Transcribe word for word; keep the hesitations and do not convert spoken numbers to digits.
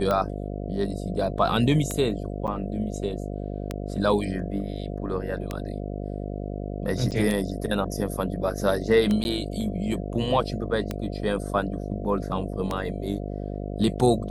Ah, j'ai décidé à part. En deux mille seize, je crois, en deux mille seize, c'est là où je vis pour le Real de Madrid. Mais okay. j'étais, j'étais un ancien fan du Barça. J'ai aimé, pour moi, tu ne peux pas dire que tu es un fan du football sans vraiment aimer l'époque